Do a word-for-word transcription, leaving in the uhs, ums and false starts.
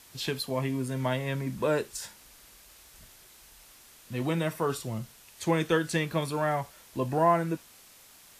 chips while he was in Miami, but they win their first one. twenty thirteen comes around. LeBron in the